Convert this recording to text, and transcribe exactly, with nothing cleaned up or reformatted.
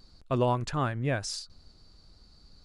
A long time, yes.